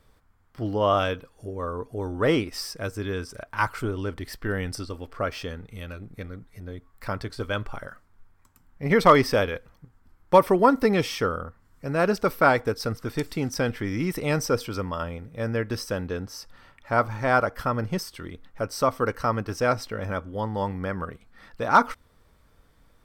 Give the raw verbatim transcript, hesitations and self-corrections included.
blood or or race as it is actually lived experiences of oppression in a in a, in the context of empire. And here's how he said it. But for one thing is sure, and that is the fact that since the fifteenth century, these ancestors of mine and their descendants have had a common history, had suffered a common disaster, and have one long memory. The actual